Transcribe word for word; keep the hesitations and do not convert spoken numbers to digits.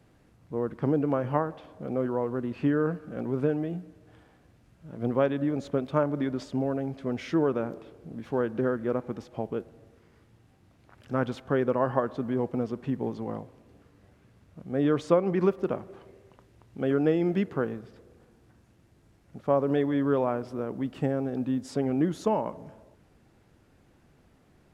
Lord, come into my heart. I know you're already here and within me. I've invited you and spent time with you this morning to ensure that before I dared get up at this pulpit. And I just pray that our hearts would be open as a people as well. May your Son be lifted up. May your name be praised. And Father, may we realize that we can indeed sing a new song